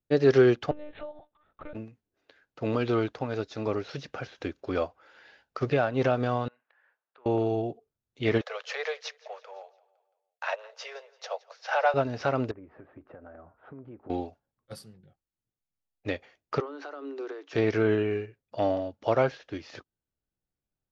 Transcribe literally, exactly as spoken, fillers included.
얘들을 통해서 그런 동물들을 통해서 증거를 수집할 수도 있고요. 그게 아니라면 또 예를 들어 죄를 짓고도 안 지은 척 살아가는 사람들이 있을 수 있잖아요. 숨기고. 맞습니다. 네. 그런 사람들의 죄를 어, 벌할 수도 있을